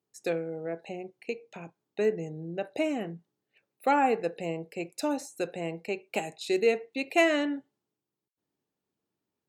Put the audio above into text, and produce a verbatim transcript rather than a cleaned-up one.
Stir a pancake, pop it in the pan. Fry the pancake, toss the pancake, catch it if you can.